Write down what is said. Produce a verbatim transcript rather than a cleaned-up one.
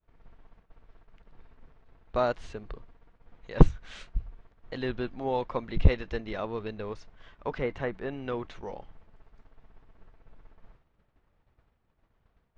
but simple. Yes. A little bit more complicated than the other windows. Okay, type in node raw.